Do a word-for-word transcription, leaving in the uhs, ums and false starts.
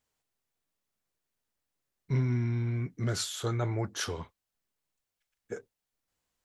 Mm, me suena mucho. Eh,